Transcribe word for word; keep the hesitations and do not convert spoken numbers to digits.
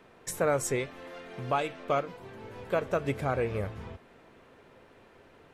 इस तरह से बाइक पर करतब दिखा रही हैं।